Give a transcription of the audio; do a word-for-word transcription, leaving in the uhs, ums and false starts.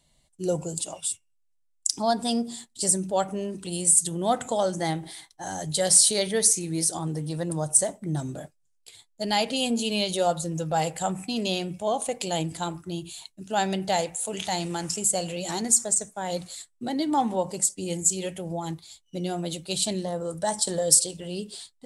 local jobs. One thing which is important, please do not call them. Uh, just share your C Vs on the given WhatsApp number. Then I T engineer jobs in Dubai, company name, perfect line company, employment type, full-time, monthly salary, unspecified, minimum work experience zero to one, minimum education level, bachelor's degree.